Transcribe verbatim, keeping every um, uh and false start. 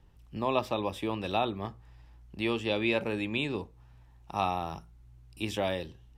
no la salvación del alma. Dios ya había redimido a Israel.